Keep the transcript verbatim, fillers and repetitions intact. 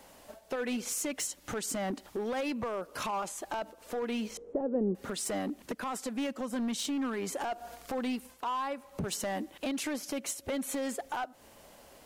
thirty-six percent. Labor costs up forty-seven percent. The cost of vehicles and machineries up forty-five percent. Interest expenses up